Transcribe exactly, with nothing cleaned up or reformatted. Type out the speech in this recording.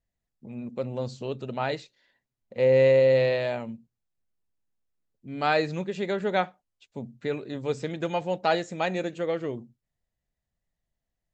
quando lançou e tudo mais. É... Mas nunca cheguei a jogar. Tipo, pelo... E você me deu uma vontade, assim, maneira de jogar o jogo.